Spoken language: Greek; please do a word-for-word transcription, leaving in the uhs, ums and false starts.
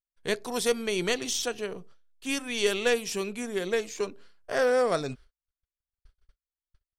Έκρουσε με η Μέλισσα και κύριε Λέισον, κύριε Λέισον, έβαλε